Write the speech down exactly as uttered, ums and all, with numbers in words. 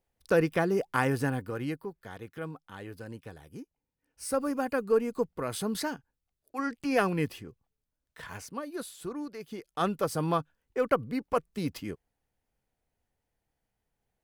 तरिकाले आयोजना गरिएको कार्यक्रम आयोजनीका लागि सबैबाट गरिएको प्रशंसा उल्टी आउने थियो। खासमा यो सुरुदेखि अन्तसम्म एउटा विपत्ति थियो।